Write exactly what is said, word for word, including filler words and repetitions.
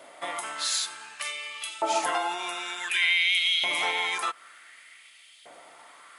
Surely